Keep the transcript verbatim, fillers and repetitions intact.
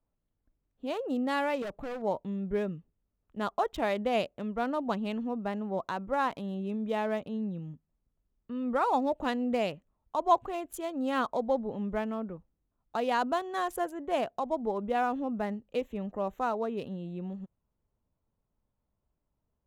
Hɛn nyinara yɛ kor wɔ mbra mu, na otwar dɛ mbra no bɔ hɛn ho ban wɔ aber a nyenyɛɛ biara nnyi mu. Mbra wɔ ho kwan dɛ ɔbɔko etsia nyia a ɔbɔbu mbra no do. Ɔyɛ aban no asɛdze dɛ ɔbɔbɔ obiara ho ban efi nkorɔfo a wɔyɛ nyeyiim ho.